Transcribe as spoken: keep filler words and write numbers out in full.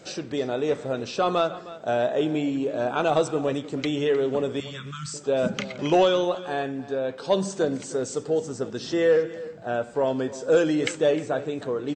should be an aliyah for her neshama. Uh, Amy uh, and her husband, when he can be here, are one of the most uh, loyal and uh, constant uh, supporters of the shir uh, from its earliest days, I think, or at least